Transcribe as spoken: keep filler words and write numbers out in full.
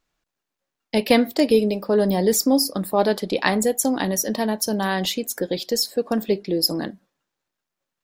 Er kämpfte gegen den Kolonialismus und forderte die Einsetzung eines internationalen Schiedsgerichtes für Konfliktlösungen.